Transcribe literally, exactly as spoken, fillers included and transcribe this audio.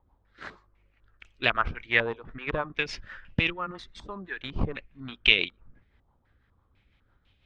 La mayoría de los migrantes peruanos son de origen Nikkei.